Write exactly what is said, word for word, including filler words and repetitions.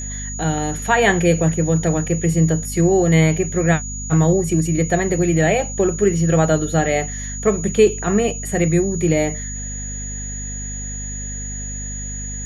Eh, fai anche qualche volta qualche presentazione? Che programma usi? Usi direttamente quelli della Apple oppure ti sei trovata ad usare proprio perché a me sarebbe utile.